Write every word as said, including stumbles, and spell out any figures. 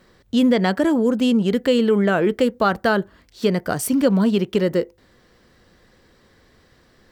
இந்த நகர ஊர்தியின் இருக்கையிலுள்ள அழுக்கைப் பார்த்தால் எனக்கு அசிங்கமாயிருக்கிறது.